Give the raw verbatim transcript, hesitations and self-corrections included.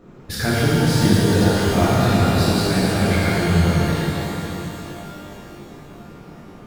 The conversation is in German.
Es kann schon passieren, dass das Sprachthema ist, das ein falsch angenommen wird.